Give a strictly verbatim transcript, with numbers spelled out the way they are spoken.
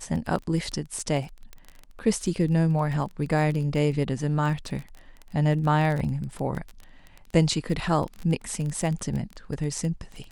and uplifted state, Christie could no more help regarding David as a martyr and admiring him for it than she could help mixing sentiment with her sympathy.